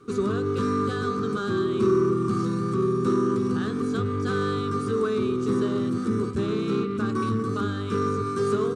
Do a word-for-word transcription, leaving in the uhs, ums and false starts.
was working down the mines, and sometimes the wages there were paid back in fines. So